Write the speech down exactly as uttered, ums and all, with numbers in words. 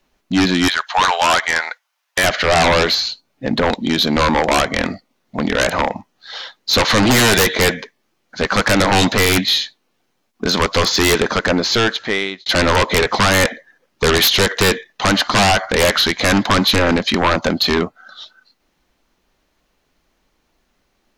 use a user portal login after hours and don't use a normal login when you're at home. So from here, they could, if they click on the home page, this is what they'll see. If they click on the search page, trying to locate a client, they're restricted. Punch clock, they actually can punch in if you want them to.